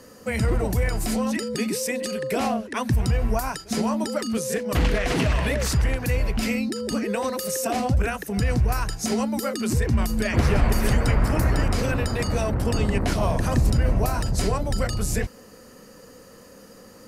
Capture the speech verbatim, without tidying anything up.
Ain't heard of where I'm from, niggas send you to God. I'm from N Y, so I'ma represent my backyard. Niggas screaming they the king, putting on a facade, but I'm from N Y, so I'ma represent my backyard. If you ain't pulling your gun, nigga, I'm pulling your car. I'm from N Y, so I'ma represent